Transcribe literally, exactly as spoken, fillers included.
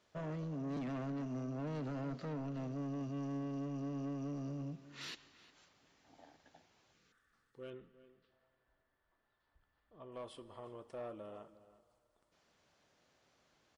ഞാനും When Allah subhanahu wa ta'ala